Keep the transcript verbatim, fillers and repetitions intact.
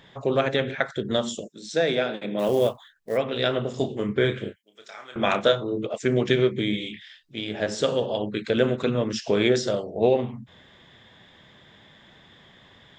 كل واحد يعمل حاجته بنفسه، ازاي يعني؟ ما هو الراجل يعني بيخرج من بيته وبيتعامل مع ده، وبيبقى في مدير بي بيهزقه او بيكلمه كلمه مش كويسه، وهو